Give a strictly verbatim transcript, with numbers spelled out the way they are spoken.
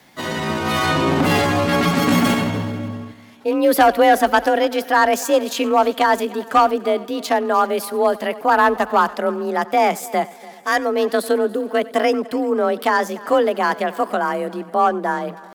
Il New South Wales ha fatto registrare sedici nuovi casi di covid diciannove su oltre quarantaquattromila test. Al momento sono dunque trentuno i casi collegati al focolaio di Bondi.